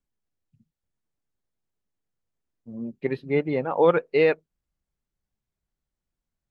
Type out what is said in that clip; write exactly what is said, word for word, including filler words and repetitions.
हम्म, Chris Gayle ही है ना। और ए,